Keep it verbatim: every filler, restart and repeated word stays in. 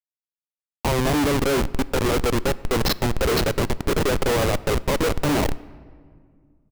El nom del rei i per l'autoritat que ens confereix la conquesta aprovada pel poble o no.